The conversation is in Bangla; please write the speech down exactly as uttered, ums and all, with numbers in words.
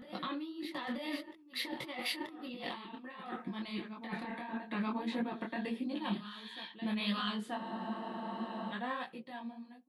আমি তাদের সাথে একসাথে মিলে আমরা মানে টাকাটা টাকা পয়সার ব্যাপারটা দেখে নিলাম, মানে তারা এটা আমার মনে